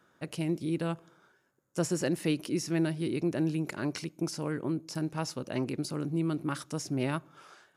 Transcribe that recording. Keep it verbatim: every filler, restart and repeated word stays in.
erkennt jeder, dass es ein Fake ist, wenn er hier irgendeinen Link anklicken soll und sein Passwort eingeben soll und niemand macht das mehr.